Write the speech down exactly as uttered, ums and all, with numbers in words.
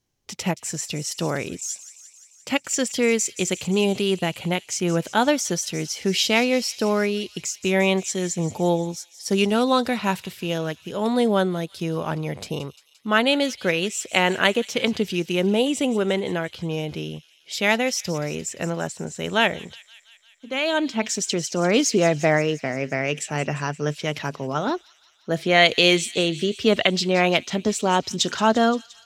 to Tech Sisters Stories. Tech Sisters is a community that connects you with other sisters who share your story, experiences, and goals, so you no longer have to feel like the only one like you on your team. My name is Grace, and I get to interview the amazing women in our community, share their stories and the lessons they learned. Today on Tech Sisters Stories, we are very, very, very excited to have Lifya Kagawala. Lifya is a V P of Engineering at Tempest Labs in Chicago.